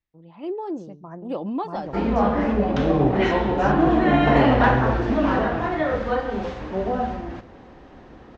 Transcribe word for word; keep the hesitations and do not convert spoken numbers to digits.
우리 그치, 할머니, 우리 많이, 엄마도 많이 아직 없지. 오, 그렇구나.